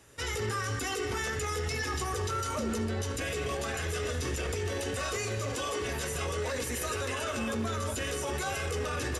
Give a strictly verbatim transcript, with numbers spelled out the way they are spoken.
Oye, si salta, no, mi hermano,